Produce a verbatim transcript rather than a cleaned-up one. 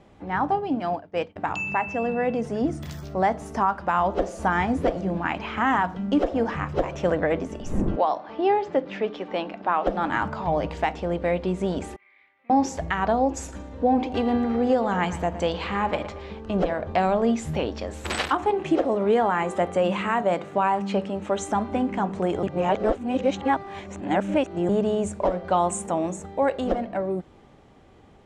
Now that we know a bit about fatty liver disease, let's talk about the signs that you might have if you have fatty liver disease. Well, here's the tricky thing about non-alcoholic fatty liver disease. Most adults won't even realize that they have it in their early stages. Often people realize that they have it while checking for something completely diabetes or gallstones or even a routine